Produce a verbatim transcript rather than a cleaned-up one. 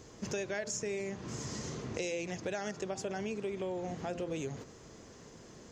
De caerse, eh, inesperadamente pasó la micro y lo atropelló.